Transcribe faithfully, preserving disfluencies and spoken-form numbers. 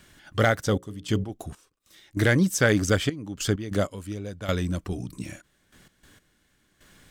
Brak całkowicie buków. Granica ich zasięgu przebiega o wiele dalej na południe.